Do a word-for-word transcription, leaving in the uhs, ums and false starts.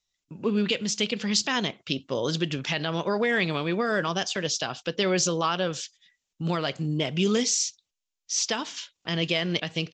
we would get mistaken for Hispanic people. It would depend on what we're wearing and when we were and all that sort of stuff. But there was a lot of more like nebulous stuff. And again, I think